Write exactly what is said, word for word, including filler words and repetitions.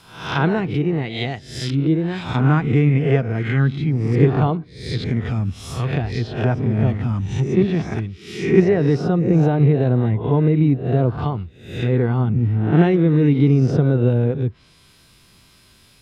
I'm not getting that yet. Are you getting that? I'm not getting it yet, but I guarantee you when we hit come, it's going to come. Okay. It's definitely going to come. It's interesting. Because, yeah, there's some things on here that I'm like, well, maybe that'll come later on. Mm-hmm. I'm not even really getting some of the... the